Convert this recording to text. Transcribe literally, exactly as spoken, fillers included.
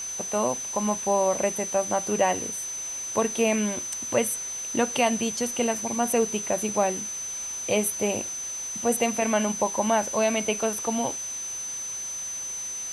todo como por recetas naturales, porque pues lo que han dicho es que las farmacéuticas igual, este, pues te enferman un poco más. Obviamente hay cosas como